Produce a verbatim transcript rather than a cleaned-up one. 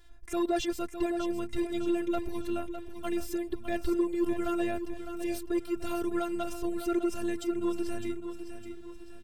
चौदाशे सत्त्याण्णव मध्ये इंग्लंडला पोहोचला आणि सेंट बॅथोलोम्यू रुग्णालयात वीस पैकी दहा रुग्णांना संसर्ग झाल्याची नोंद झाली.